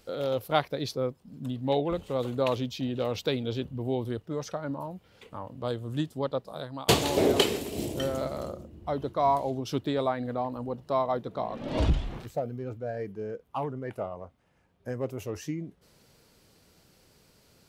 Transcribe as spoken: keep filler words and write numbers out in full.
uh, vrachten is dat niet mogelijk. Zoals u daar ziet, zie je daar een steen, daar zit bijvoorbeeld weer peurschuim aan. Nou, bij Vervliet wordt dat eigenlijk maar allemaal weer uh, uit elkaar over een sorteerlijn gedaan en wordt het daar uit elkaar gedaan. We staan inmiddels bij de oude metalen. En wat we zo zien